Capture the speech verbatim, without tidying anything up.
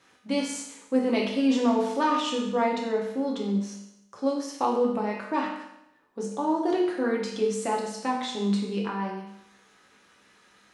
this with an occasional flash of brighter effulgence, close followed by a crack, was all that occurred to give satisfaction to the eye.